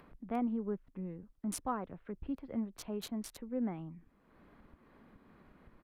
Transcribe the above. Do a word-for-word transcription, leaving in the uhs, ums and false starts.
Then he withdrew, in spite of repeated invitations to remain.